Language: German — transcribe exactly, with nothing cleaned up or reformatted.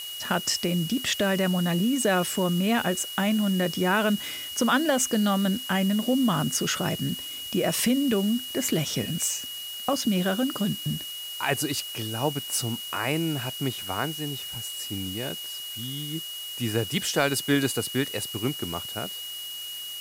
hat den Diebstahl der Mona Lisa vor mehr als hundert Jahren zum Anlass genommen, einen Roman zu schreiben. Die Erfindung des Lächelns. Aus mehreren Gründen. Also ich glaube, zum einen hat mich wahnsinnig fasziniert, wie dieser Diebstahl des Bildes das Bild erst berühmt gemacht hat.